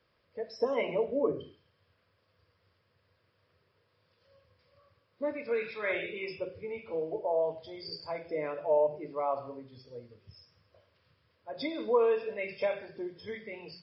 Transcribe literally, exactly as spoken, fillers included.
kept saying it would. Matthew twenty-three is the pinnacle of Jesus' takedown of Israel's religious leaders. Uh, Jesus' words in these chapters do two things